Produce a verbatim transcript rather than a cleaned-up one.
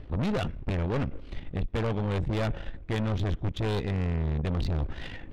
comida, pero bueno, espero, como decía, que no se escuche eh, demasiado.